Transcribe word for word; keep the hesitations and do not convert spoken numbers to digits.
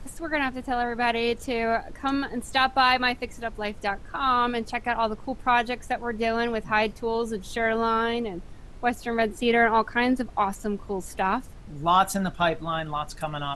we're gonna have to tell everybody to come and stop by my fix it up life dot com and check out all the cool projects that we're doing with Hide Tools and Shoreline and Western Red Cedar and all kinds of awesome cool stuff. Lots in the pipeline, lots coming up.